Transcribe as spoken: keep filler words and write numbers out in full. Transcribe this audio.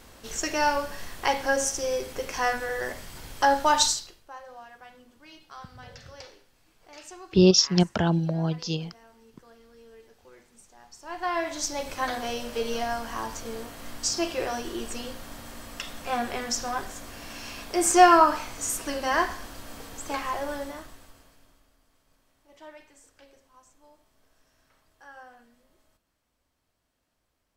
Weeks ago, I posted the cover of Washed by the Water by Need to Breathe on my ukulele. Песня про Моди. So I thought I would just make kind of a video how to just make it really easy um, in response. And so, this is Luna. Say hi to Luna. I'm going to try to make this as quick as possible. Um,